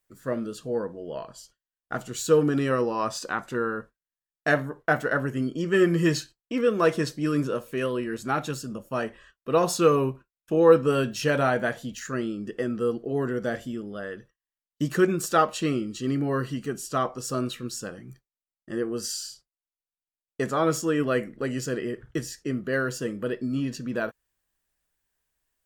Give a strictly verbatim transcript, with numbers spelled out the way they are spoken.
from this horrible loss. After so many are lost, after ev- after everything, even his even like his feelings of failures, not just in the fight, but also for the Jedi that he trained and the order that he led. He couldn't stop change anymore. He could stop the suns from setting. And it was, it's honestly, like like you said, it, it's embarrassing, but it needed to be that.